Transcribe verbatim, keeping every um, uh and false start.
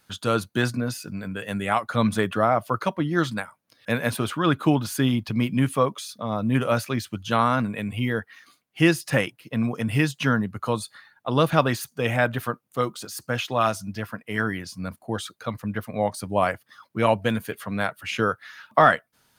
does business and, and, the, and the outcomes they drive for a couple of years now. And, and so it's really cool to see, to meet new folks, uh, new to us, at least with John, and, and hear his take and, and his journey, because I love how they they have different folks that specialize in different areas and, of course, come from different walks of life. We all benefit from that for sure. All right.